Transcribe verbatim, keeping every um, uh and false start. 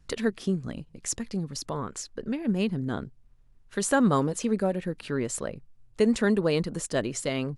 at her keenly, expecting a response, but Mary made him none. For some moments he regarded her curiously, then turned away into the study, saying,